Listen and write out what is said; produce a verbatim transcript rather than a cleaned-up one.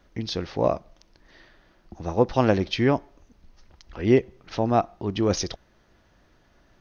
une seule fois. On va reprendre la lecture. Vous voyez, format audio A C trois.